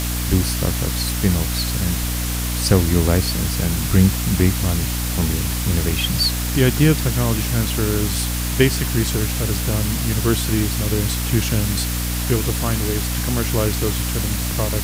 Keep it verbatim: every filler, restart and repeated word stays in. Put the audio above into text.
do startups, spin-offs, and sell your license and bring big money from your innovations. The idea of technology transfer is basic research that is done at universities and other institutions to be able to find ways to commercialize those determined products